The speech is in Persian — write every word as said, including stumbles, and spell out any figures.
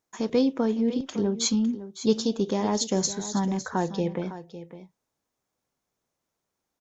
مصاحبهای با یوری کلوچین، یکی دیگر از جاسوسان کاگبه